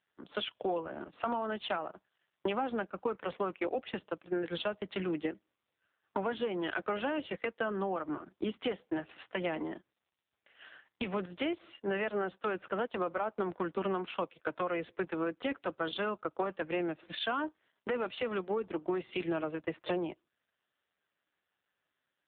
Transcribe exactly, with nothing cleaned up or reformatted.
со школы, с самого начала. Неважно, к какой прослойке общества принадлежат эти люди. Уважение окружающих — это норма, естественное состояние. И вот здесь, наверное, стоит сказать об обратном культурном шоке, который испытывают те, кто пожил какое-то время в США, да и вообще в любой другой сильно развитой стране.